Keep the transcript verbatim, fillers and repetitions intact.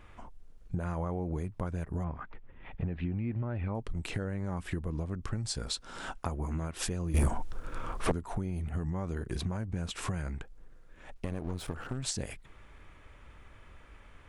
Now I will wait by that rock, and if you need my help in carrying off your beloved princess, I will not fail you, for the queen, her mother, is my best friend, and it was for her sake